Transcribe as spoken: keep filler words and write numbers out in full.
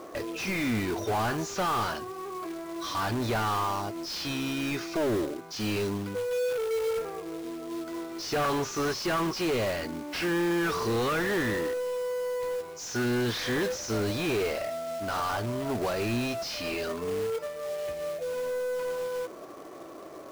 聚还散，寒鸦栖复惊。相思相见知何日？此时此夜难为情。